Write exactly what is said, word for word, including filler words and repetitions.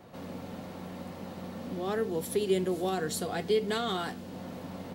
Water will feed into water, so I did not